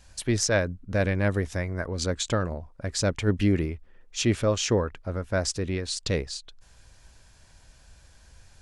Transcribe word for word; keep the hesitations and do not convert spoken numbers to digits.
It be said that in everything that was external, except her beauty, she fell short of a fastidious taste.